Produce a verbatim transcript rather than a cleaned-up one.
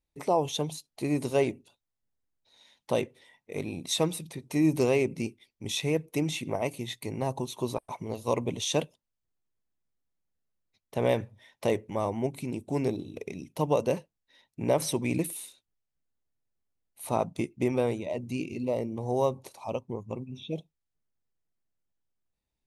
يطلع والشمس تبتدي تغيب. طيب الشمس بتبتدي تغيب دي، مش هي بتمشي معاكي كأنها قوس قزح من الغرب للشرق؟ تمام. طيب ما ممكن يكون ال- الطبق ده نفسه بيلف، فبما يؤدي إلى إن هو بتتحرك من الغرب للشرق.